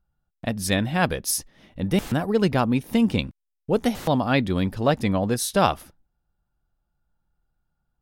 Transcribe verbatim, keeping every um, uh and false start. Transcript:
at Zen Habits, and damn, that really got me thinking. What the hell am I doing collecting all this stuff?